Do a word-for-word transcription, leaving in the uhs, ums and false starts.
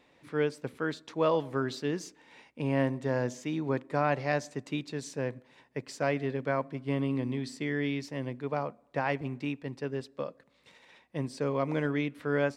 for us the first twelve verses and uh, see what God has to teach us. I'm excited about beginning a new series and about diving deep into this book. And so I'm going to read for us